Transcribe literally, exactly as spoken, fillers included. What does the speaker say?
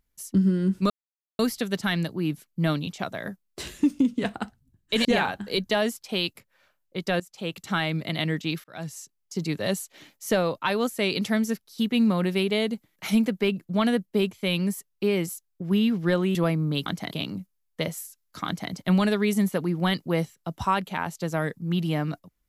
mm-hmm. mo- most of the time that we've known each other. yeah. It, yeah. Yeah. It does take, it does take time and energy for us to do this. So I will say in terms of keeping motivated, I think the big, one of the big things is we really enjoy making this content. And one of the reasons that we went with a podcast as our medium